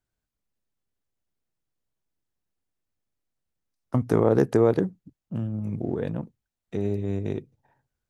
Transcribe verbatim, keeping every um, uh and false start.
¿Te vale? ¿Te vale? Mm, bueno. eh,